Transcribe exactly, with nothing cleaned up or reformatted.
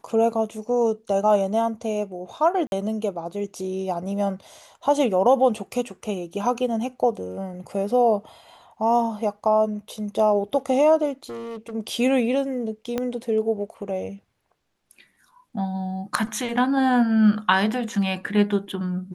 그래가지고 내가 얘네한테 뭐 화를 내는 게 맞을지 아니면 사실 여러 번 좋게 좋게 얘기하기는 했거든. 그래서 아, 약간 진짜 어떻게 해야 될지 좀 길을 잃은 느낌도 들고 뭐 그래. 어, 같이 일하는 아이들 중에 그래도 좀